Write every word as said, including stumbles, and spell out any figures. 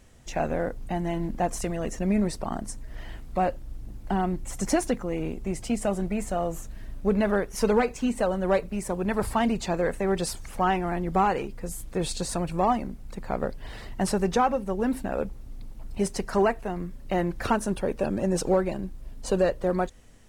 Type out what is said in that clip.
each other, and then that stimulates an immune response. But um, statistically, these T cells and B cells would never, so the right T cell and the right B cell would never find each other if they were just flying around your body, because there's just so much volume to cover. And so the job of the lymph node is to collect them and concentrate them in this organ so that they're much